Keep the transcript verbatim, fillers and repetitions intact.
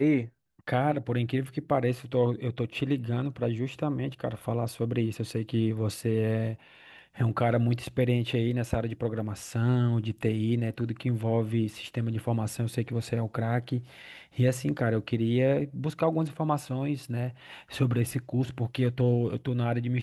E, Cara, por incrível que pareça, eu tô, eu tô te ligando para justamente, cara, falar sobre isso. Eu sei que você é, é um cara muito experiente aí nessa área de programação, de T I, né? Tudo que envolve sistema de informação, eu sei que você é um craque. E assim, cara, eu queria buscar algumas informações, né, sobre esse curso, porque eu tô, eu tô na área de